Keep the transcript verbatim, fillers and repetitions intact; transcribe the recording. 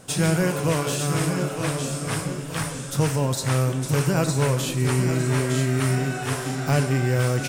شرق باشم تو واسم پدر باشی علی